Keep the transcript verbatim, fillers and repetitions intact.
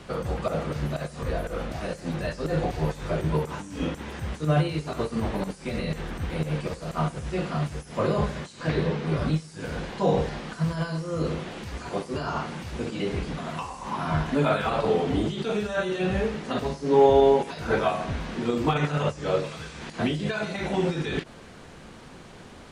ここからプロ新体操をやる、新体操でここをしっかり動かす、つまり鎖骨のこの付け根、えー、狭鎖関節という関節、これをしっかり動くようにすると必ず鎖骨が浮き出てきます。なんかね、あと右と左でね、鎖骨のなんか生まれ方が違うとかね、右がへこんでて